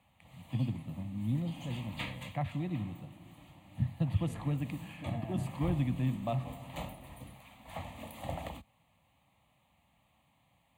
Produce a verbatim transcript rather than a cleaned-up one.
Pergunta gruta. Minas é cachoeira e gruta. Duas coisas que, duas coisas que tem bastante.